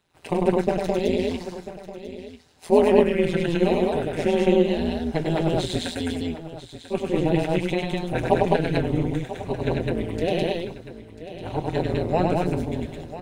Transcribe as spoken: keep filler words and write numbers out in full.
Totally for organization and another sixteen. Mostly nice weekend. I hope you have a good week. I hope you have a great day. I hope you have a wonderful week.